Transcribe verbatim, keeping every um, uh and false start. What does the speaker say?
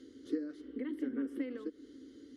Gracias, Marcelo.